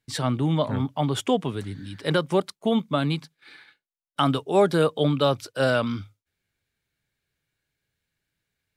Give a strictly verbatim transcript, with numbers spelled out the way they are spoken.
iets gaan doen, want ja. anders stoppen we dit niet. En dat wordt, komt maar niet aan de orde, omdat... Um,